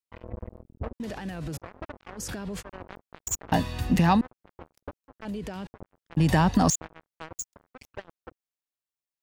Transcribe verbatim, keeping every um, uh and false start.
Mit einer besonderen Ausgabe von wir haben Kandidaten, Kandidaten aus